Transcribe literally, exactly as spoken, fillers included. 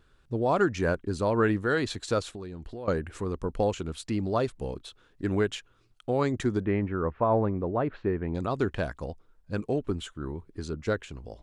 The water jet is already very successfully employed for the propulsion of steam lifeboats, in which, owing to the danger of fouling the life-saving and other tackle, an open screw is objectionable.